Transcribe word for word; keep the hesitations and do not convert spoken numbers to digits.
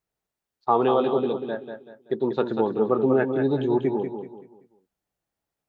सामने वाले को भी लगता है कि तुम सच बोल रहे हो, पर तुम एक्चुअली तो झूठ ही बोल रहे हो।